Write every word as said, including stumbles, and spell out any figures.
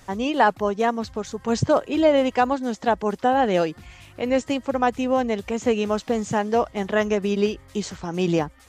Dani, la apoyamos por supuesto y le dedicamos nuestra portada de hoy, en este informativo en el que seguimos pensando en Rengevili y su familia.